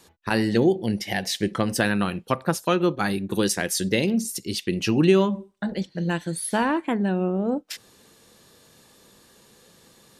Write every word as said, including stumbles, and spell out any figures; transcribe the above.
Hallo und herzlich willkommen zu einer neuen Podcast-Folge bei Größer als du denkst. Ich bin Giulio. Und ich bin Larissa. Hallo.